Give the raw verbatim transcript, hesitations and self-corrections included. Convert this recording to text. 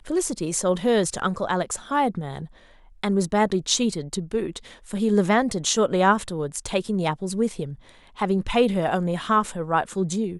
Felicity sold hers to Uncle Alec's hired man, and was badly cheated to boot, for he levanted shortly afterwards, taking the apples with him, having paid her only half her rightful due.